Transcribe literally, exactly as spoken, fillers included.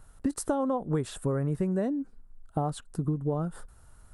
"Didst thou not wish for anything then?" asked the good wife.